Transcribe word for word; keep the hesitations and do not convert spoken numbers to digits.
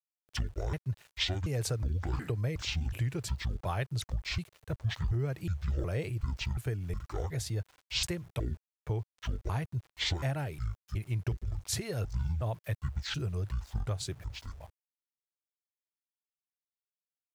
Joe Biden, så er det altså nogen, der automatisk lytter til Joe Bidens politik, der pludselig hører, at en holder af i det tilfælde Lady Gaga siger, stem dog på Joe Biden, så er der en, en, en dokumenteret viden om, at det betyder noget, de følger simpelthen stemmer.